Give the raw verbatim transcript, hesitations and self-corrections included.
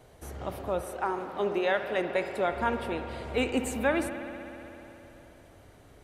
Of course, um, on the airplane back to our country, it, it's very